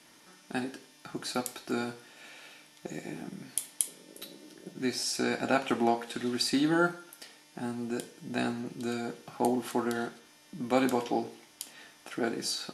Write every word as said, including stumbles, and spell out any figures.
and it hooks up the um, this uh, adapter block to the receiver, and then the hole for the body bottle thread is